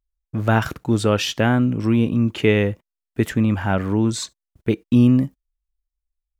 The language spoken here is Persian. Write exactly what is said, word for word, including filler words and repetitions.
وقت گذاشتن روی این که بتونیم هر روز به این